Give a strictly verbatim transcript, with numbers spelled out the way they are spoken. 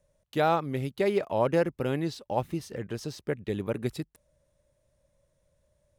کیٛاہ مےٚ ہیٚکیٛاہ یہِ آرڈر پرٛٲنِس آفیس ایڑریسس پٮ۪ٹھ ڈیلیور گٔژھِتھ؟